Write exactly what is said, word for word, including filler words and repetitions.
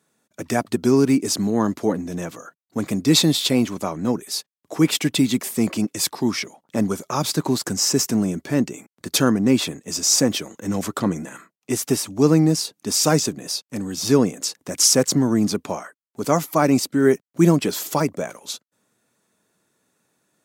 Adaptability is more important than ever. When conditions change without notice, quick strategic thinking is crucial, and with obstacles consistently impending, determination is essential in overcoming them. It's this willingness, decisiveness, and resilience that sets Marines apart. With our fighting spirit, we don't just fight battles.